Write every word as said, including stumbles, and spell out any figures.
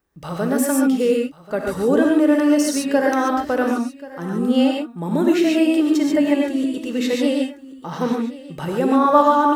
भवनसङ्घे कठोरं निर्णयस्वीकरणात् परम् अन्ये मम विषये किं चिन्तयन्ति इति विषये अहं भयमावहामि।